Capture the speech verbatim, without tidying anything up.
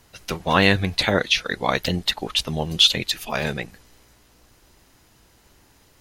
The Wyoming Territory were identical to the modern state of Wyoming.